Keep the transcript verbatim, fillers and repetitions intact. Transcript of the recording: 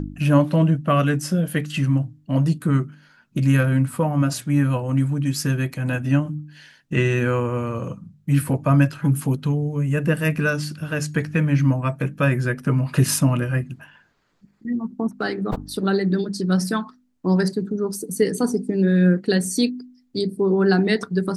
J'ai entendu parler de ça, effectivement. On dit que il y a une forme à suivre au niveau du C V canadien et euh, il faut pas mettre une photo. Il y a des règles à s- à respecter, mais je m'en rappelle pas exactement quelles sont les règles. En France, par exemple, sur la lettre de motivation, on reste toujours, c'est- ça c'est une classique, il faut la mettre de façon